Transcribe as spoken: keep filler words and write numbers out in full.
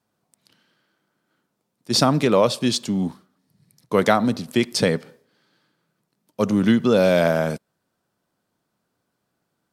Det samme gælder også, hvis du går i gang med dit vægttab, og du i løbet af